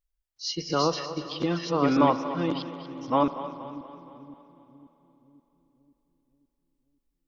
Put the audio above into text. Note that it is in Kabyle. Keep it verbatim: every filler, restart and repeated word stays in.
Si teɣṛef tekya yemmeɣ-d.